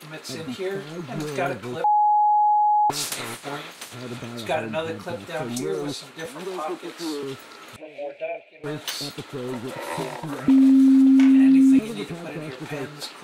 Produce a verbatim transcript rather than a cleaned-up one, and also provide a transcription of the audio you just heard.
Mix in here, and we've got a clip for you. It's got another clip down here with some different pockets, more documents, anything you need to put in your pens.